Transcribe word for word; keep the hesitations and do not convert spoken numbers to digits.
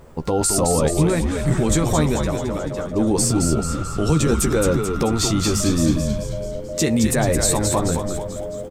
我都收哎、欸，因为我觉得换一个角度来讲，如果是我，我会觉得这个东西就是建立在双方的